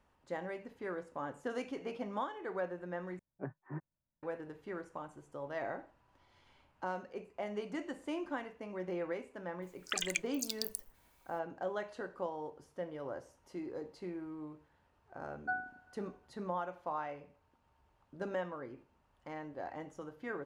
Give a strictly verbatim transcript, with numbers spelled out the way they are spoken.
generate the fear response. So they can, they can monitor whether the memories, whether the fear response is still there. Um, it, and they did the same kind of thing where they erased the memories, except that they used um, electrical stimulus to uh, to um, to to modify the memory, and uh, and so the fear